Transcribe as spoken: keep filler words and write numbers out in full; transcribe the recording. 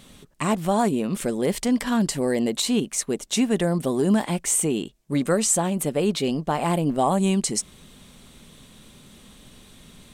Add volume for lift and contour in the cheeks with Juvederm Voluma X C. Reverse signs of aging by adding volume to